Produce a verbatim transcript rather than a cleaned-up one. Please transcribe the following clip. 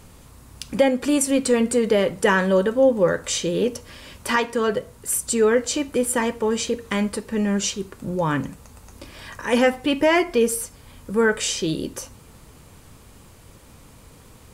Then please return to the downloadable worksheet titled Stewardship, Discipleship, Entrepreneurship one. I have prepared this worksheet